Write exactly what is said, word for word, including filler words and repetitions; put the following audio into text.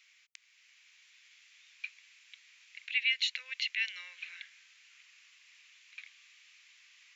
Привет, что у тебя нового?